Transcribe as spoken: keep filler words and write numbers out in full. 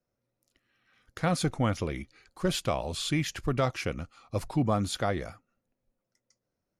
Consequently, Kristall ceased production of Kubanskaya.